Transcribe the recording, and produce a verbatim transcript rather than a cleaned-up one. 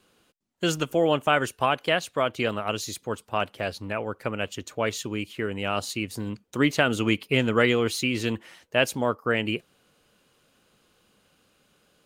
This is the four one fivers podcast brought to you on the Odyssey Sports Podcast Network, coming at you twice a week here in the off season, three times a week in the regular season. That's Mark Grandy.